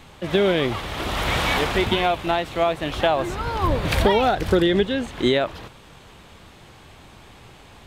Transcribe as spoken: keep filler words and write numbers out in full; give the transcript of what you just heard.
What are you doing? You're picking up nice rocks and shells. For what? For the images? Yep.